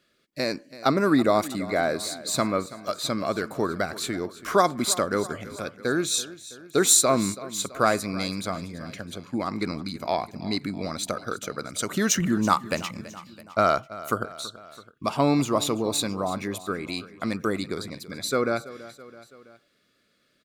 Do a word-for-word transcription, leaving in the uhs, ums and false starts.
And I'm going to read off to you guys some of uh, some other quarterbacks who you'll probably start over him, but there's there's some surprising names on here in terms of who I'm going to leave off, and maybe we want to start Hurts over them. So here's who you're not benching uh, for Hurts: Mahomes, Russell Wilson, Rodgers, Brady. I mean, Brady goes against Minnesota.